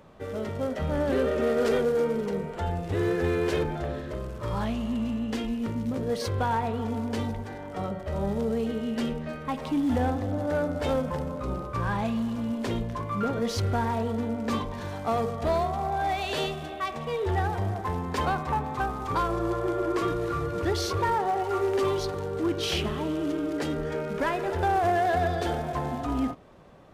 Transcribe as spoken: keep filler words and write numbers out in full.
I must find a boy I can love. I must find a boy I can love. On the stars would shine bright above.